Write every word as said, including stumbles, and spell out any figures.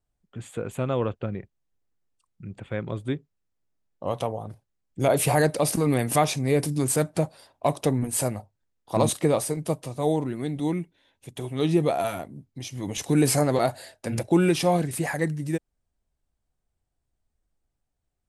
الس- سنة ورا التانية. انت فاهم قصدي؟ اه طبعا. لا، في حاجات اصلا ما ينفعش ان هي تفضل ثابته اكتر من سنه. مم. خلاص كده، اصل انت التطور اليومين دول في التكنولوجيا بقى مش مش كل سنه بقى، ده انت مم. كل شهر في حاجات جديده